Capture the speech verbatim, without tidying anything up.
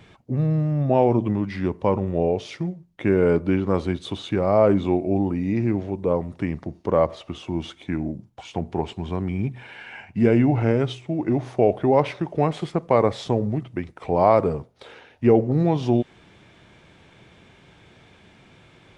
Uma hora do meu dia para um ócio, que é desde nas redes sociais ou, ou ler, eu vou dar um tempo para as pessoas que eu- estão próximas a mim. E aí o resto eu foco. Eu acho que com essa separação muito bem clara e algumas